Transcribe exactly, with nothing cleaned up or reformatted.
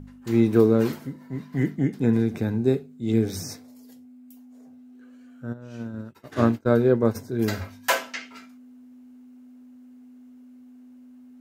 videolar yüklenirken de yeriz. Ha, Antalya bastırıyor.